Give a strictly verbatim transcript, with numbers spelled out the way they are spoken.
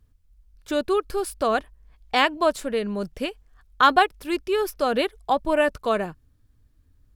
চতুর্থ স্তর এক বছরের মধ্যে আবার তৃতীয় স্তরের অপরাধ করা।